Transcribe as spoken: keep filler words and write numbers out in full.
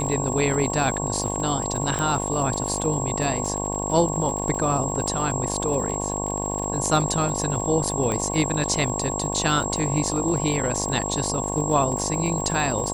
in the weary darkness of night and the half-light of stormy days, old Mock beguiled the time with stories, and sometimes in a hoarse voice even attempted to chant to his little hearer snatches of the wild singing tales